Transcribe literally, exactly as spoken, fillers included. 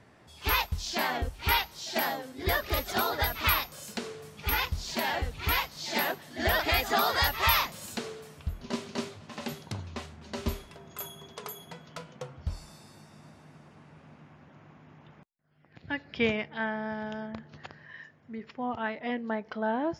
Pet show, pet show, look at all the pets. Pet show, pet show, look at all the pets. Okay, uh, before I end my class,